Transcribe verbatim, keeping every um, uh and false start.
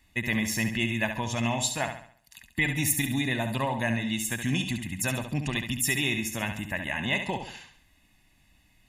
rete messa in piedi da Cosa Nostra per distribuire la droga negli Stati Uniti utilizzando appunto le pizzerie e i ristoranti italiani. Ecco,